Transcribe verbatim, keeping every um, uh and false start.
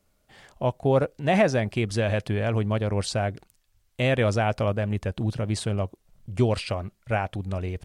akkor nehezen képzelhető el, hogy Magyarország erre az általad említett útra viszonylag gyorsan rá tudna lépni.